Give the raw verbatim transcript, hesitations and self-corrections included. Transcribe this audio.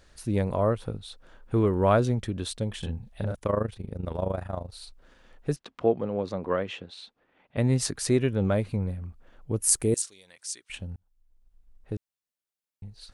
the young orators who were rising to distinction and authority in the lower house. His deportment was ungracious, and he succeeded in making them, with scarcely an exception, his enemies.